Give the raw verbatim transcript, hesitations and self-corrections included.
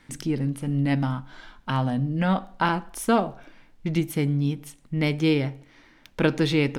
Skýrence nemá, ale no a co? Vždyť se nic neděje, protože je to